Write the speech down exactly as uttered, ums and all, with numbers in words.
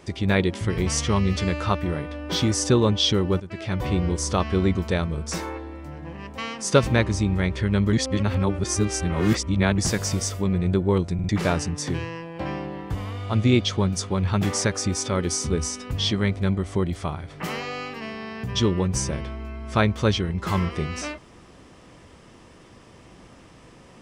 united for a strong internet copyright. She is still unsure whether the campaign will stop illegal downloads. Stuff magazine ranked her number one sexiest women in the world in two thousand two. On V H one's one hundred Sexiest Artists list, she ranked number forty-five. Jill once said, "Find pleasure in common things."